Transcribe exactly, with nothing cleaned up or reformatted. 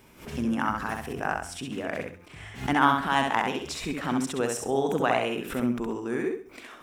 in the Archive Fever studio. An archive addict who comes to us all the way from Boolaloo,